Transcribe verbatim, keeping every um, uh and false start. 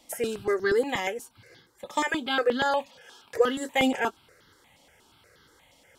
See, were really nice. So comment down below, what do you think of